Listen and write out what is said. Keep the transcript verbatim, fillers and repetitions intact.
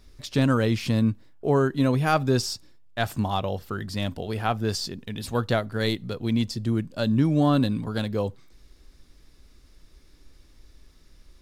next generation, or, you know, we have this F model, for example. We have this, it, it's worked out great, but we need to do a, a new one, and we're going to go